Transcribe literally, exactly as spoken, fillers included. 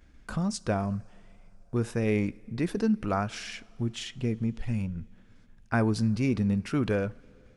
cast down with a diffident blush which gave me pain. I was indeed an intruder,